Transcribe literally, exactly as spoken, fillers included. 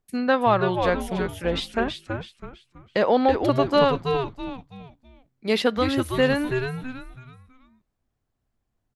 içerisinde var olacaksın bu süreçte. E, o noktada da yaşadığın hislerin